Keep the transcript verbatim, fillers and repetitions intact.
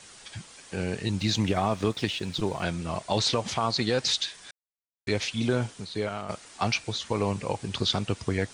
in diesem Jahr wirklich in so einer Auslaufphase jetzt. Sehr viele, sehr anspruchsvolle und auch interessante Projekte